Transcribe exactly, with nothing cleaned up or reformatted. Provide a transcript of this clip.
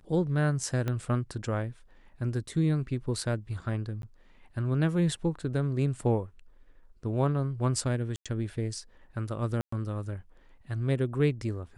Old man sat in front to drive, and the two young people sat behind him, and whenever he spoke to them, leaned forward, the one on one side of his chubby face and the other on the other, and made a great deal of him.